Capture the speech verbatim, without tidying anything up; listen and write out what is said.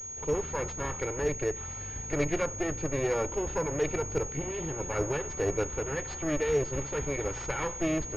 cold front's not going to make it. Going to get up there to the uh, cold front and make it up to the Panhandle by Wednesday, but for the next three days, it looks like we get a southeast,